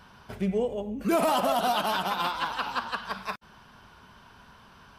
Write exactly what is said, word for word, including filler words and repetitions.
Tapi bohong.